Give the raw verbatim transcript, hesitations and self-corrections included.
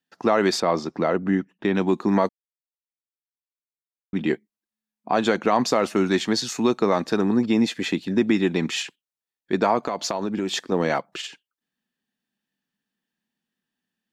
ve sazlıklar büyüklüklerine bakılmak biliyor. Ancak Ramsar Sözleşmesi sulak alan tanımını geniş bir şekilde belirlemiş ve daha kapsamlı bir açıklama yapmış.